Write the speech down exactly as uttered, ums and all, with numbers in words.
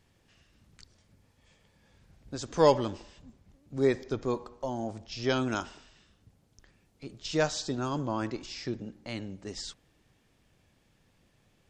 There's a problem with the book of Jonah. It just, in our mind, it shouldn't end this way.